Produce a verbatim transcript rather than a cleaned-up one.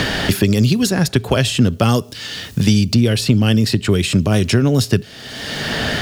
And he was asked a question about the D R C mining situation by a journalist at